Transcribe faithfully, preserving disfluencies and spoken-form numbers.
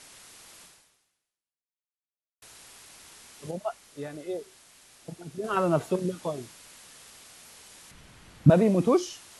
طب هم يعني ايه؟ هم قافلين على نفسهم ليه طيب؟ ما بيموتوش؟